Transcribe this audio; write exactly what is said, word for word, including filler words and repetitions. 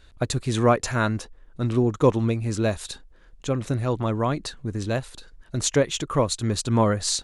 I took his right hand, and Lord Godalming his left. Jonathan held my right with his left, and stretched across to Mister Morris.